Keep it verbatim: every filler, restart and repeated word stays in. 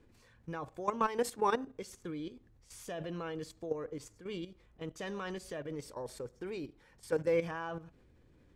Now four minus one is three, seven minus four is three, and ten minus seven is also three. So they have